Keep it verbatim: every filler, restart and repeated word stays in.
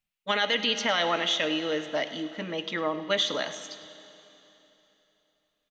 One other detail I want to show you is that you can make your own wish list.